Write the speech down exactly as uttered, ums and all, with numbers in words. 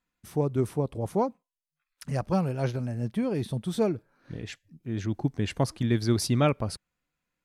fois, deux fois, trois fois. Et après, on les lâche dans la nature et ils sont tout seuls. Mais je, je vous coupe, mais je pense qu'ils les faisaient aussi mal parce